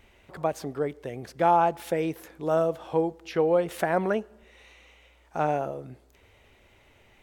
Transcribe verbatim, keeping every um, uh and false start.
Talk about some great things. God, faith, love, hope, joy, family. Um,